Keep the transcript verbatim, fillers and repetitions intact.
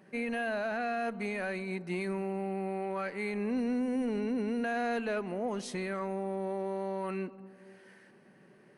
بأيد وإنا لموسعون